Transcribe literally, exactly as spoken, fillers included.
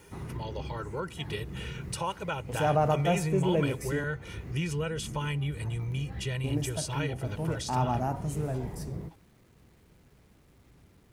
all the hard work you did. Talk about that amazing moment where these letters find you and you meet Jenny and Josiah for the first time.